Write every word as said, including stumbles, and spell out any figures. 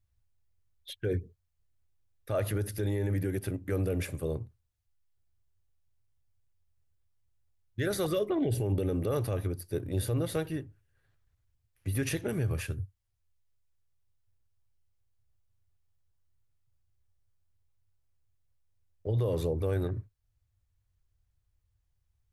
Şey, takip ettiklerine yeni video getir göndermiş mi falan. Biraz azaldı ama son dönemde ha, takip ettikleri. İnsanlar sanki video çekmemeye başladı. O da azaldı aynen.